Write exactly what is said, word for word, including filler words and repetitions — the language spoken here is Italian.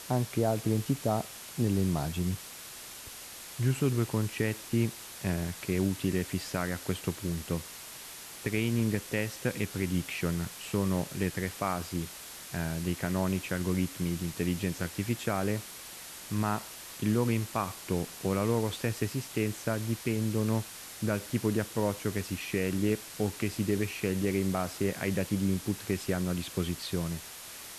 anche altre entità nelle immagini. Giusto due concetti eh, che è utile fissare a questo punto. Training, test e prediction sono le tre fasi eh, dei canonici algoritmi di intelligenza artificiale, ma il loro impatto o la loro stessa esistenza dipendono dal tipo di approccio che si sceglie o che si deve scegliere in base ai dati di input che si hanno a disposizione.